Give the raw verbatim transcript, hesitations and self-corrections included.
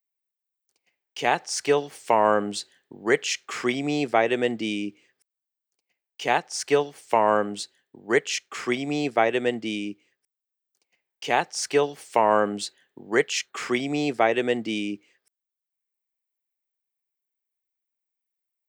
Catskill Farms rich creamy vitamin D. Catskill Farms rich creamy vitamin D. Catskill Farms rich creamy vitamin D.